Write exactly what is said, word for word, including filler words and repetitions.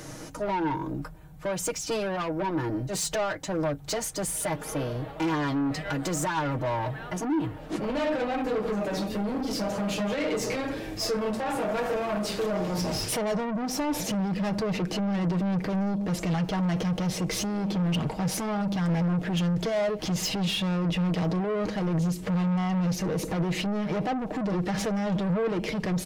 long for a sixty-year-old woman to start to look just as sexy and uh, desirable as a man. On a quand même des représentations féminines qui sont en train de changer. Est-ce que, selon toi, ça va quand même un petit peu dans le bon sens? Ça va dans le bon sens. Sylvie Gratton, effectivement, elle est devenue iconique parce qu'elle incarne la quinca sexy, qui mange un croissant, qui a un amant plus jeune qu'elle, qui se fiche euh, du regard de l'autre, elle existe pour elle-même, elle ne se laisse pas définir. Il n'y a pas beaucoup de personnages de rôle écrits comme ça.